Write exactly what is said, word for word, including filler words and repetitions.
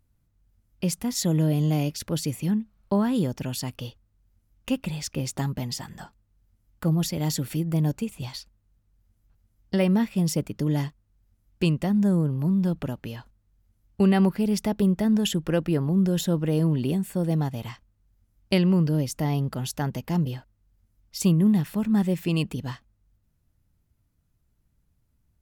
¿Estás solo en la exposición o hay otros aquí? ¿Qué crees que están pensando? ¿Cómo será su feed de noticias? La imagen se titula Pintando un mundo propio. Una mujer está pintando su propio mundo sobre un lienzo de madera. El mundo está en constante cambio, sin una forma definitiva.